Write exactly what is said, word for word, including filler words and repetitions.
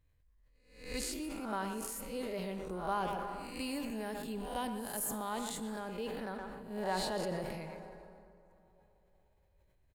ਪਿਛਲੀ ਤਿਮਾਹੀ ਸਥਿਰ ਰਹਿਣ ਤੋਂ ਬਾਅਦ ਤੇਲ ਦੀਆਂ ਕੀਮਤਾਂ ਨੂੰ ਅਸਮਾਨ ਛੂਹਣਾ ਦੇਖਣਾ ਨਿਰਾਸ਼ਾਜਨਕ ਹੈ।